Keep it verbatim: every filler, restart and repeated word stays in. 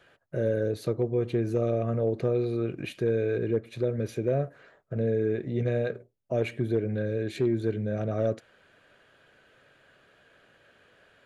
Ee, Sagopa Ceza hani o tarz işte rapçiler mesela hani yine aşk üzerine şey üzerine hani hayat